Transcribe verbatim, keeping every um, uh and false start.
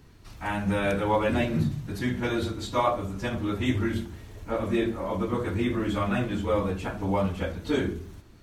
And uh, well, they're named, the two pillars at the start of the temple of Hebrews, uh, of the of the book of Hebrews are named as well. They're chapter one and chapter two.